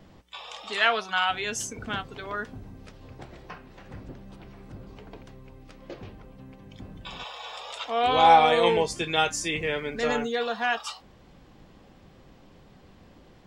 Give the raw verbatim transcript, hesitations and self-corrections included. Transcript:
Dude, that wasn't obvious. Come out the door. Oh. Wow, I almost did not see him in time. Man in the yellow hat.